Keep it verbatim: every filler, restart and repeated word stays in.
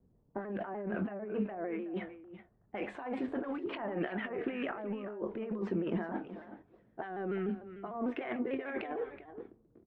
and I am very, very excited for the weekend, and hopefully I will be able to meet her. Um, arm's getting bigger again.